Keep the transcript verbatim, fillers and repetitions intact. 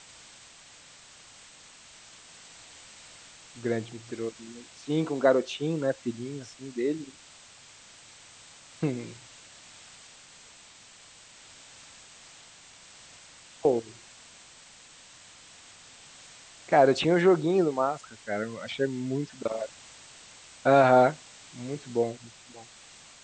Grande mentiroso. Sim, com um garotinho, né? Filhinho, assim, dele. Pô, cara, eu tinha um joguinho do Máscara, cara. Eu achei muito da hora. Aham. Muito bom, muito bom.